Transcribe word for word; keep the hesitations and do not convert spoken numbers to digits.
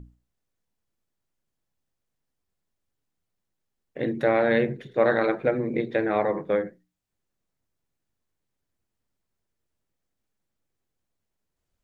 انت إيه بتتفرج على افلام من ايه تاني عربي طيب؟